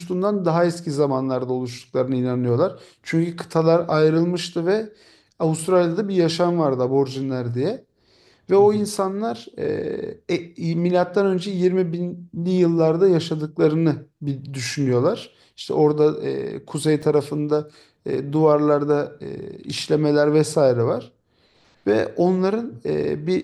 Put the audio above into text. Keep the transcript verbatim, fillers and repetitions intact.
oluştuğundan daha eski zamanlarda oluştuklarına inanıyorlar. Çünkü kıtalar ayrılmıştı ve Avustralya'da bir yaşam vardı, aborjinler diye. Ve Hı o hı. insanlar e, e, milattan önce yirmi binli yıllarda yaşadıklarını bir düşünüyorlar. İşte orada e, kuzey tarafında e, duvarlarda e, işlemeler vesaire var. Ve onların e, bir